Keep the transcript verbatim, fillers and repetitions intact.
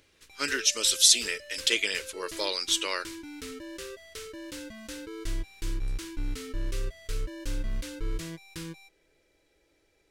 Hundreds must have seen it and taken it for a fallen star.